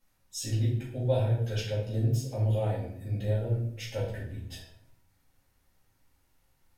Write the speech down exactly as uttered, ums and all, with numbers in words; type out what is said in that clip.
Sie liegt oberhalb der Stadt Linz am Rhein in deren Stadtgebiet.